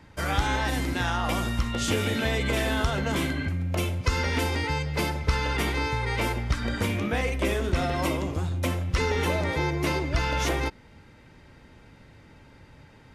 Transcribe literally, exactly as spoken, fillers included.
Right now, should be making, making love.